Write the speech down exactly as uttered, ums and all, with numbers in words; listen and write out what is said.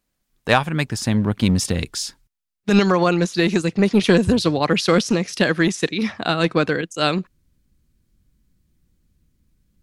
They often make the same rookie mistakes. The number one mistake is like making sure that there's a water source next to every city, uh, like whether it's um